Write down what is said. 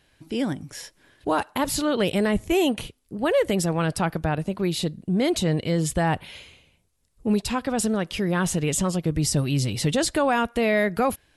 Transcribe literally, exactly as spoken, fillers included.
feelings. Well, absolutely. And I think one of the things I want to talk about, I think we should mention is that when we talk about something like curiosity, it sounds like it'd be so easy. So just go out there, go